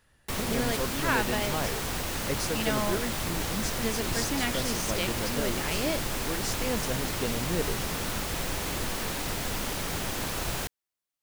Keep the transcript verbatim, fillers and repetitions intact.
You were like, yeah, but, you know, does a person actually stick to a diet? Where a stanza has been omitted.